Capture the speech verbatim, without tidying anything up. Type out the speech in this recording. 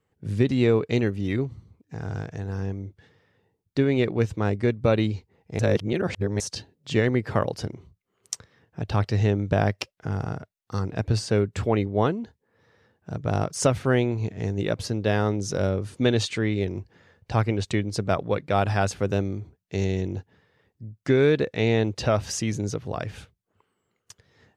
video interview, uh, and I'm doing it with my good buddy and Jeremy Carlton. I talked to him back uh, on episode twenty-one about suffering and the ups and downs of ministry, and talking to students about what God has for them in good and tough seasons of life.